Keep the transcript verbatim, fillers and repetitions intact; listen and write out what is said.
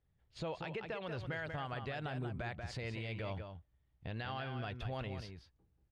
So, so I get I done get with this marathon. marathon. My dad and I moved back, back to San Diego, Diego and now, and now I'm in my twenties.